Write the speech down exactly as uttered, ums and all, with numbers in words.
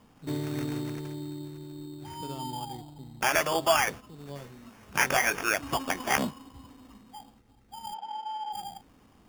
Hello, boys. I gotta see a fucking thing.